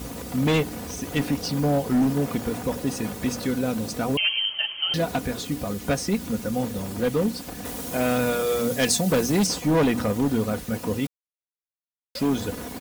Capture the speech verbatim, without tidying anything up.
mais c'est effectivement le nom que peuvent porter ces bestioles-là dans Star Wars. Déjà aperçues par le passé, notamment dans Rebels, euh, elles sont basées sur les travaux de Ralph McQuarrie, chose